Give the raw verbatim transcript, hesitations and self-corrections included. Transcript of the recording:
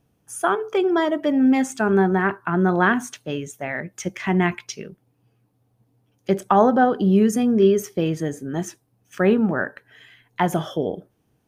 something might have been missed on the la- on the last phase there to connect to. It's all about using these phases and this framework as a whole.